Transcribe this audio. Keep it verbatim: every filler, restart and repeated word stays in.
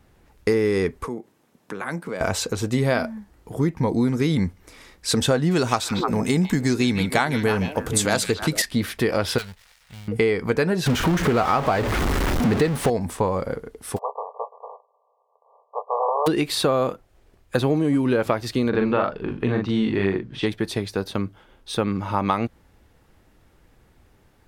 øh, på blankvers, altså de her rytmer uden rim, som så alligevel har sådan nogle indbygget rim en gang imellem, og på tværs replikskifte, og så. Øh, hvordan er det som skuespiller at arbejde med den form for... for... Ikke så... Altså Romeo og Julie er faktisk en af dem, der... En af de øh, Shakespeare-tekster, som, som har mange...